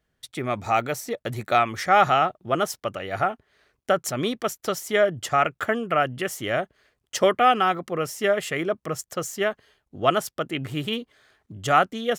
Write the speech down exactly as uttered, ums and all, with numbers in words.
पश्चिमभागस्य अधिकांशाः वनस्पतयः तत्समीपस्थस्य झार्खण्ड् राज्यस्य छोटानागपुरस्य शैलप्रस्थस्य वनस्पतिभिः जातीयसम्पत्तिभिः समृताः सन्ति।